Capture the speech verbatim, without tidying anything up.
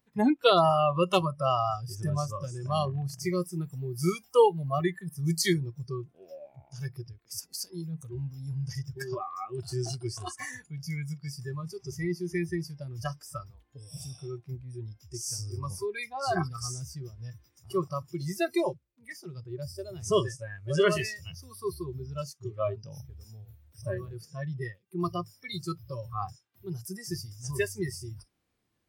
なんかバタバタしてましたね。まあもうしちがつなんかもうずっともう丸いっかげつ宇宙のことだらけというか、久々になんか論文読んだりとか。うわ宇宙尽くしですか。宇宙尽くしで、まあちょっと先週先々週とあの ジャクサ の宇宙科学研究所に行ってきたんで、まあそれ絡みの話はね、今日たっぷり、実は今日ゲストの方いらっしゃらないので、そうですね、珍しいですね。そうそうそう、珍しくなんですけども、我々ふたりで、今日まあたっぷりちょっと、はい、まあ、夏ですし、夏休みですし、